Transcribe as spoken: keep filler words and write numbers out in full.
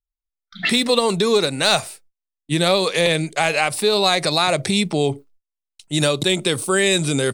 people don't do it enough, you know, and I, I feel like a lot of people, you know, think they're friends and they're